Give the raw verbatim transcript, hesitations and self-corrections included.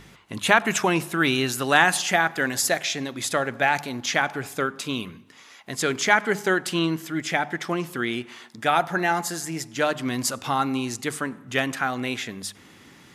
And chapter twenty-three is the last chapter in a section that we started back in chapter thirteen. And so in chapter thirteen through chapter twenty-three, God pronounces these judgments upon these different Gentile nations.